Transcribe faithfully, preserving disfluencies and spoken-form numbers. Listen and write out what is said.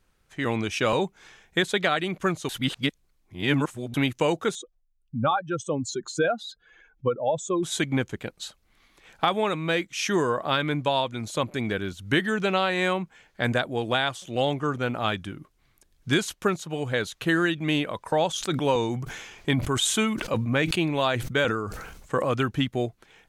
Here on the show, it's a guiding principle we get me focus not just on success, but also significance. I want to make sure I'm involved in something that is bigger than I am and that will last longer than I do. This principle has carried me across the globe in pursuit of making life better for other people